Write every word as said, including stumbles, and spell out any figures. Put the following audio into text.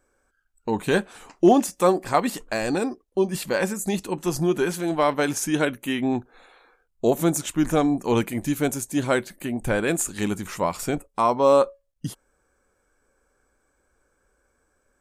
Okay. Und dann habe ich einen, und ich weiß jetzt nicht, ob das nur deswegen war, weil sie halt gegen Offense gespielt haben, oder gegen Defenses, die halt gegen Tight Ends relativ schwach sind, aber